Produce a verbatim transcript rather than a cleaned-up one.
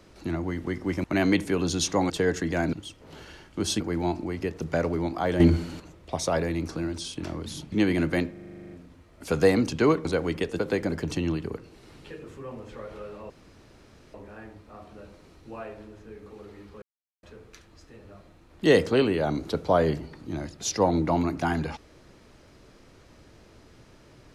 You know, we, we, we can, when our midfielders are strong at territory games, we'll see what we want. We get the battle. We want eighteen plus eighteen in clearance. You know, it's a significant event for them to do it, is that we get that they're going to continually do it. Kept the foot on the throat though the whole, whole game after that wave in the third quarter. We played to stand up. Yeah, clearly um, to play, you know, a strong, dominant game to